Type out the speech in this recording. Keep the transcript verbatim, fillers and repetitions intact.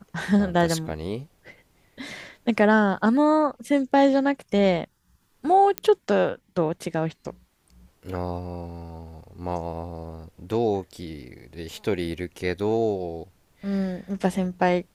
まあ誰も。確かに。だから、あの先輩じゃなくて、もうちょっとと違う人。ああ、まあ、同期で一人いるけど、うん、やっぱ先輩